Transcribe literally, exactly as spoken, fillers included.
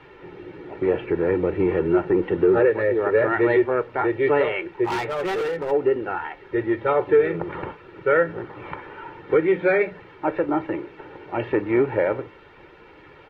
yesterday, but he had nothing to do with it. I didn't ask you that. Did you, did you saying? Talk, did you I talk said to him? Oh, didn't I? Did you talk to him, sir? What did you say? I said nothing. I said you have